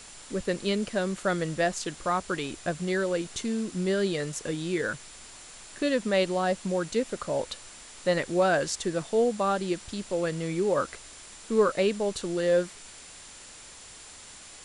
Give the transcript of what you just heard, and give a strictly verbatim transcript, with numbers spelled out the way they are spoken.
with an income from invested property of nearly two million dollars a year, could have made life more difficult than it was to the whole body of people in New York who are able to live